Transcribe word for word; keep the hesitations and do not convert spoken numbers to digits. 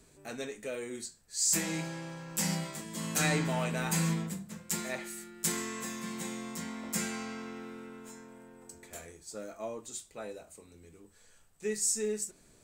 and then it goes C, A minor, F. Okay, so I'll just play that from the middle. This is